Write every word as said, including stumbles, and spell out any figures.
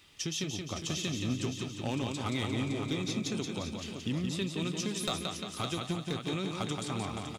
출신 국가, 출신 인종, 언어, 장애, 의무 등 신체 조건, 임신 또는 출산, 가족 형태 또는 가족 상황,